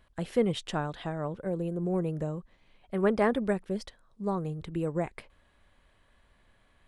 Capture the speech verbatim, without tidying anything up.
I finished Childe Harold early in the morning, though, and went down to breakfast, longing to be a wreck.